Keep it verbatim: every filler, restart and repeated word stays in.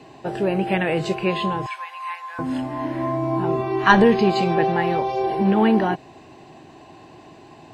through any kind of education or through any kind of um, other teaching, but my knowing God